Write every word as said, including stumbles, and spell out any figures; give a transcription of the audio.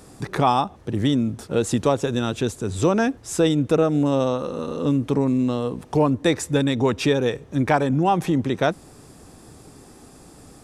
ca, privind situația din aceste zone, să intrăm într-un context de negociere în care nu am fi implicat.